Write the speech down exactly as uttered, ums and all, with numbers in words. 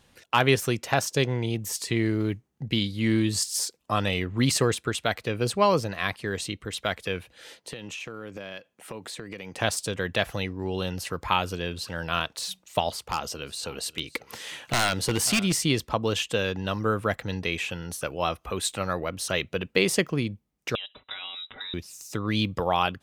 Obviously, testing needs to be used on a resource perspective as well as an accuracy perspective to ensure that folks who are getting tested are definitely rule-ins for positives and are not false positives, so to speak. Um, so the C D C has published a number of recommendations that we'll have posted on our website, but it basically draws three broad